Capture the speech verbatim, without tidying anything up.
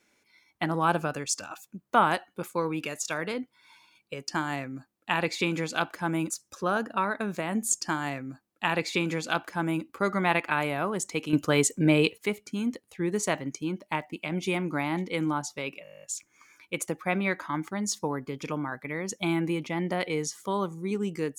and a lot of other stuff. But before we get started, it's time. Ad Exchanger's upcoming plug our events time. Ad Exchanger's upcoming Programmatic I O is taking place May fifteenth through the seventeenth at the M G M Grand in Las Vegas. It's the premier conference for digital marketers, and the agenda is full of really good